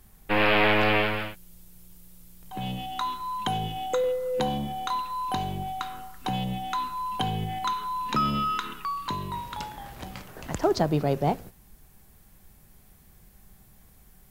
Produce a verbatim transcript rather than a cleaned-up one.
I told you I'd be right back.